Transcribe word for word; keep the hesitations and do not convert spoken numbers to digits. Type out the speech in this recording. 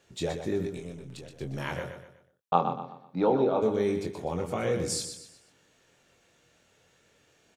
Objective and objective matter. Um, the only other way to quantify it is